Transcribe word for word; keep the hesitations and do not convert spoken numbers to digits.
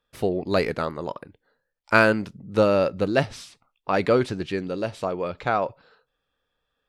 for later down the line. And the the less I go to the gym, the less I work out,